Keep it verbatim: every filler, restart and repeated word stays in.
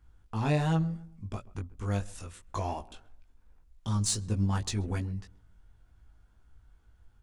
"I am but the breath of God," answered the mighty wind.